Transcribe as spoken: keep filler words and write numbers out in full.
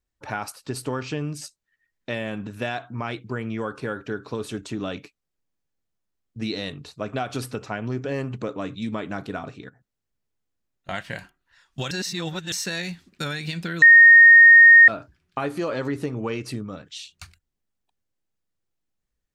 past distortions, and that might bring your character closer to like the end, like not just the time loop end, but like you might not get out of here. Gotcha. What does he over this say when it came through? Uh, I feel everything way too much.